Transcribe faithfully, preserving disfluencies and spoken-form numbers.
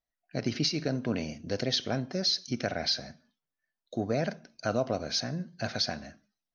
Edifici cantoner de tres plantes i terrassa, cobert a doble vessant a façana.